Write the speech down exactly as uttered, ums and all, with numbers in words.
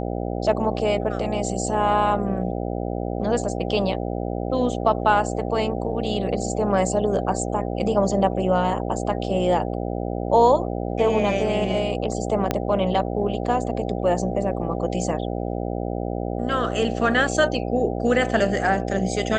O sea, como que perteneces a, mm, no sé, estás pequeña, tus papás te pueden cubrir el sistema de salud hasta, digamos, en la privada, ¿hasta qué edad? O de una Eh, te, el sistema te pone en la pública hasta que tú puedas empezar como a cotizar. no, el FONASA te cu- cubre hasta los, hasta los dieciocho